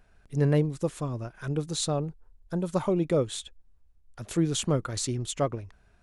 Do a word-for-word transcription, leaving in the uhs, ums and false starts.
In the name of the Father, and of the Son, and of the Holy Ghost. And through the smoke I see him struggling.